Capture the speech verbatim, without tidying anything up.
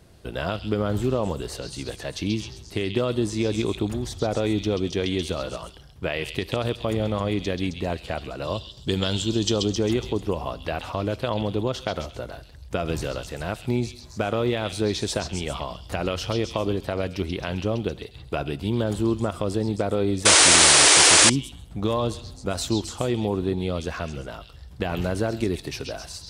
نقل به منظور آماده سازی و تجهیز تعداد زیادی اتوبوس برای جابجایی زائران و افتتاح پایانه‌های جدید در کربلا به منظور جابجایی خودروها در حالت آماده باش قرار دارد و وزارت نفت نیز برای افزایش سهمیه‌ها تلاش‌های قابل توجهی انجام داده و بدین منظور مخازنی برای ذخیره سفید، گاز و سوخت‌های مورد نیاز حمل و نقل در نظر گرفته شده است.